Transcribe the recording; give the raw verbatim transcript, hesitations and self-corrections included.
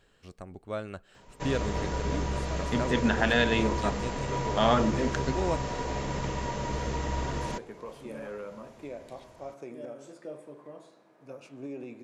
уже там буквально в первых интервью. Ибн Халяли. А, такого. Yeah, I think that's, just go for a cross. That's really